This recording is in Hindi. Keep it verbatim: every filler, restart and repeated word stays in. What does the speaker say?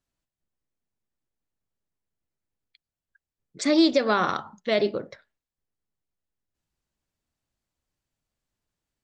सही जवाब, वेरी गुड।